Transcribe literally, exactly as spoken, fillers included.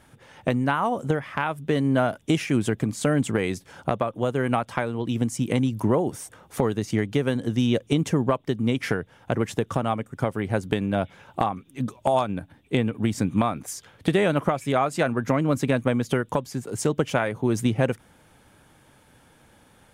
And now there have been uh, issues or concerns raised about whether or not Thailand will even see any growth for this year, given the interrupted nature at which the economic recovery has been uh, um, on in recent months. Today on Across the ASEAN, we're joined once again by Mister Kobsit Silpachai, who is the head of